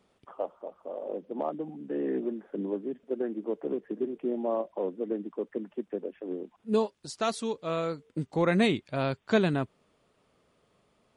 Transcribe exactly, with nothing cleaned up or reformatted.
زمانم د ویلسن وزیر په لندې کوتل سیدل کې ما او زلندې کوتل کې پیدا شوی. نو تاسو کورنۍ کله نه